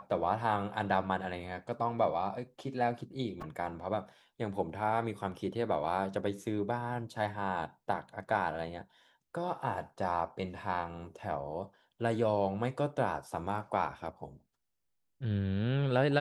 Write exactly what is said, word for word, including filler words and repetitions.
แต่ว่าทางอันดามันอะไรเงี้ยก็ต้องแบบว่าเอ้ยคิดแล้วคิดอีกเหมือนกันเพราะแบบอย่างผมถ้ามีความคิดที่แบบว่าจะไปซื้อบ้านชายหาดตากอากาศอะไรเงี้ยก็อาจจะเป็นทางแถวระยองไม่ก็ตราดซะมากกว่าครับผม อืมแล้ว